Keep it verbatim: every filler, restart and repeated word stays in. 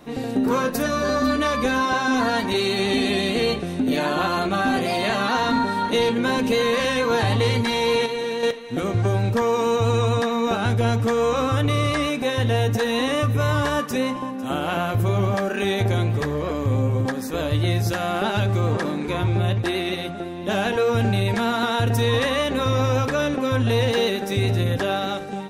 كوتو نغاني يا مريم علمك ولني لبنكو أغاكوني غلطفاتي أفريكانكو سويساكو غمدي لالوني مارتينو غلغلتي جدا